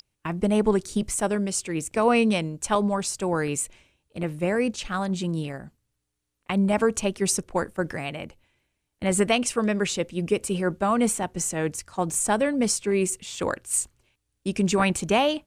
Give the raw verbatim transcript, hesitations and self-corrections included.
I've been able to keep Southern Mysteries going and tell more stories in a very challenging year. I never take your support for granted. And as a thanks for membership, you get to hear bonus episodes called Southern Mysteries Shorts. You can join today